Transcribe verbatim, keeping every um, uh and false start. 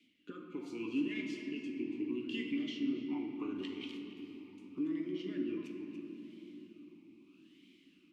Как подсоединять эти полупроводники к нашему антенну? Она нам нужна, нет?